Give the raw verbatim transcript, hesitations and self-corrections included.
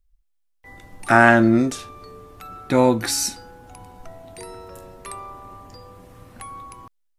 and dogs.